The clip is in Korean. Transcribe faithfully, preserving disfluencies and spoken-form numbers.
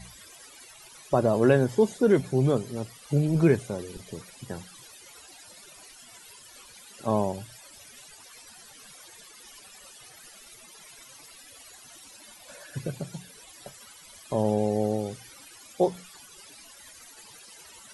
맞아. 원래는 소스를 부으면 그냥 동그랬어야 돼. 이렇게 그냥. 어. 어. 어.